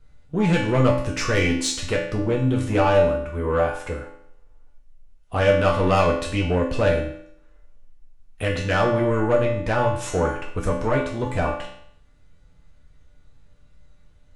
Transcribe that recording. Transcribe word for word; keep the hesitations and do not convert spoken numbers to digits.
We had run up the trades to get the wind of the island we were after. I am not allowed to be more plain. And now we were running down for it with a bright lookout.